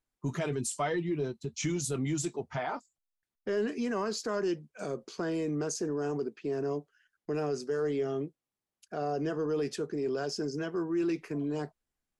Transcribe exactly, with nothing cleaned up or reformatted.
who kind of inspired you to, to choose a musical path? And, you know, I started uh, playing, messing around with the piano when I was very young. Uh, never really took any lessons, never really connect,